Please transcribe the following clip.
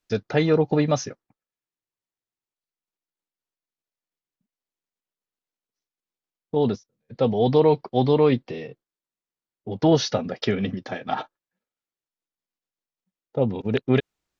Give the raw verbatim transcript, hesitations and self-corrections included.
絶対喜びますよ。そうですね。多分驚く、驚いて、お、どうしたんだ急にみたいな。多分、うれ、うれ